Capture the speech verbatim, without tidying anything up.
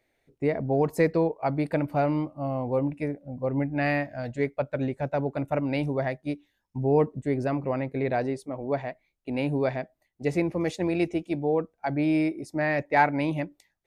Board से तो अभी कंफर्म गवर्नमेंट के गवर्नमेंट ने जो एक पत्र लिखा था वो कंफर्म नहीं हुआ है कि बोर्ड जो एग्ज़ाम करवाने के लिए राजी इसमें हुआ है कि नहीं हुआ है। जैसी इन्फॉर्मेशन मिली थी कि बोर्ड अभी इसमें तैयार नहीं है